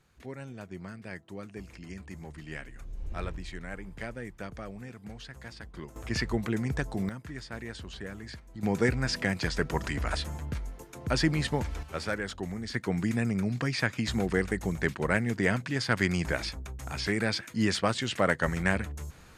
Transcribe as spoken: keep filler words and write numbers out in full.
mejoran la demanda actual del cliente inmobiliario, al adicionar en cada etapa una hermosa casa club que se complementa con amplias áreas sociales y modernas canchas deportivas. Asimismo, las áreas comunes se combinan en un paisajismo verde contemporáneo de amplias avenidas, aceras y espacios para caminar,